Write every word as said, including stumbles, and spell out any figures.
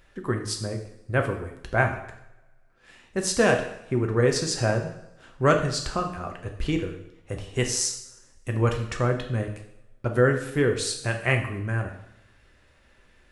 The green snake never winked back. Instead, he would raise his head, run his tongue out at Peter, and hiss in what he tried to make a very fierce and angry manner.